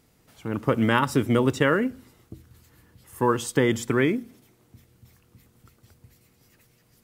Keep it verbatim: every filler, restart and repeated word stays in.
So we're going to put massive military for stage three.